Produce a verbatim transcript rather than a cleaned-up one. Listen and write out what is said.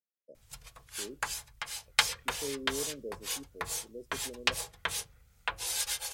¿sí? Aquí se dividen en dos equipos, los que tienen la